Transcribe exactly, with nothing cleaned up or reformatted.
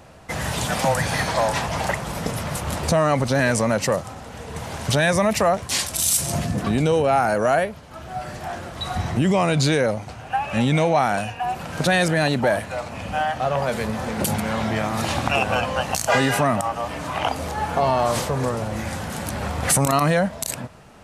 I'm holding vehicle. Turn around, put your hands on that truck. Put your hands on the truck. You know why, right? You going to jail, and you know why. Put your hands behind your back. I don't have anything on me, I'll be honest. Where you from? Uh, from around here. From around here?